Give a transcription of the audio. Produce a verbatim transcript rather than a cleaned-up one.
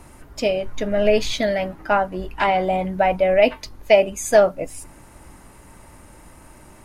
Connected to Malaysia Langkawi Island by direct ferry service.